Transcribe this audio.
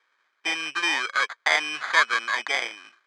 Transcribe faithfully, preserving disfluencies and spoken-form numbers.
In blue at N seven again.